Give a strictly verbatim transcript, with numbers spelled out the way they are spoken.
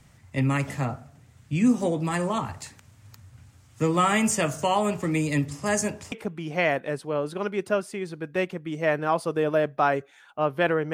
and my cup. You hold my lot. The lines have fallen for me in pleasant. They could be had as well. It's going to be a tough season, but they could be had. And also they're led by uh, veteran